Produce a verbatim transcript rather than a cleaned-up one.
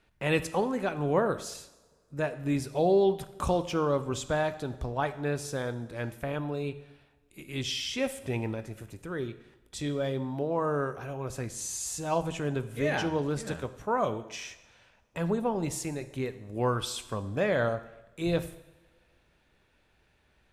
And it's only gotten worse. That these old culture of respect and politeness and, and family is shifting in nineteen fifty-three to a more, I don't want to say selfish or individualistic yeah, yeah. approach. And we've only seen it get worse from there. If